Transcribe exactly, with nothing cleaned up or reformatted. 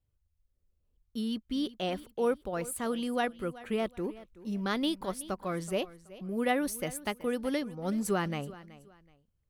E P F অ'ৰ পইচা উলিওৱাৰ প্ৰক্ৰিয়াটো ইমানেই কষ্টকৰ যে মোৰ আৰু চেষ্টা কৰিবলৈ মন যোৱা নাই।